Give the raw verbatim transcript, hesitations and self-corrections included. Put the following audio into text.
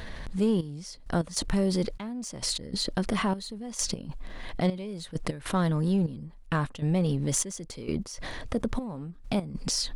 These are the supposed ancestors of the House of Este, and it is with their final union, after many vicissitudes, that the poem ends.